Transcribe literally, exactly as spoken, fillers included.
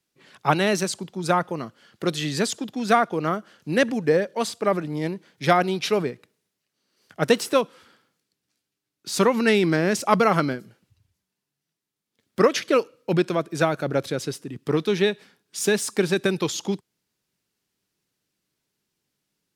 a ne ze skutků zákona. Protože ze skutků zákona nebude ospravedlněn žádný člověk. A teď to srovnejme s Abrahamem. Proč chtěl obětovat Izáka, bratři a sestry? Protože se skrze tento skutek